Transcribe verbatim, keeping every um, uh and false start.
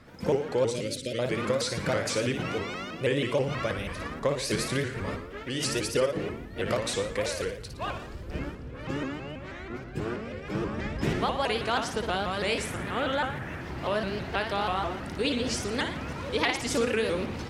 kokku osales paradil kakskümmend kaheksa lippu, neli kompaniid, kaksteist rühma, viisteist jagu ja kaks orkestrit. Vabariigi aastapäeval Eestina olla on väga õnnistunne ja hästi suur rõõm.